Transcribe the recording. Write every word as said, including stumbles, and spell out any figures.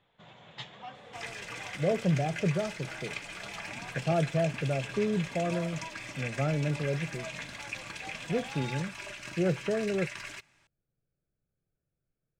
Welcome back to Droplet Space, the podcast about food, farming, and environmental education. This season, we are sharing the